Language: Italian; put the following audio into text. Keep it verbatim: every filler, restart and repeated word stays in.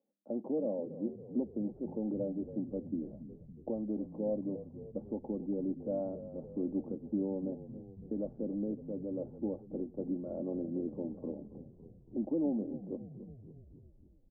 Ancora oggi lo penso con grande simpatia, quando ricordo la sua cordialità, la sua educazione e la fermezza della sua stretta di mano nei miei confronti. In quel momento